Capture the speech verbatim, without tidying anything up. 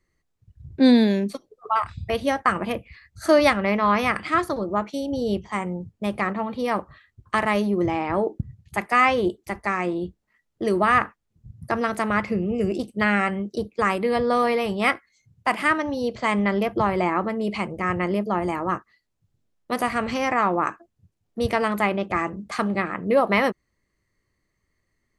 อืมว่าไปเที่ยวต่างประเทศคืออย่างน้อยๆอ่ะถ้าสมมติว่าพี่มีแพลนในการท่องเที่ยวอะไรอยู่แล้วจะใกล้จะไกลหรือว่ากำลังจะมาถึงหรืออีกนานอีกหลายเดือนเลยอะไรอย่างเงี้ยแต่ถ้ามันมีแพลนนั้นเรียบร้อยแล้วมันมีแผนการนั้นเรียบร้อยแล้วอ่ะมันจะทำให้เราอ่ะมีกำลังใจในการทำงานนึกออกไหม